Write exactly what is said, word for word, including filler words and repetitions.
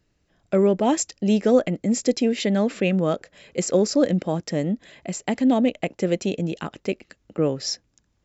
A robust legal and institutional framework is also important as economic activity in the Arctic grows